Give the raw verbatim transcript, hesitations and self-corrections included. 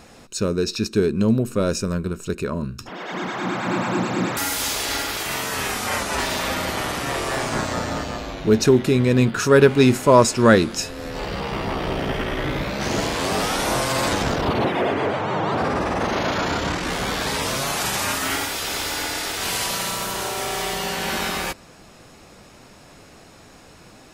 So let's just do it normal first, and I'm going to flick it on. We're talking an incredibly fast rate.